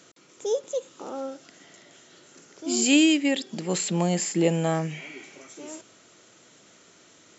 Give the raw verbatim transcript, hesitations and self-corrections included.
зиверт двусмысленно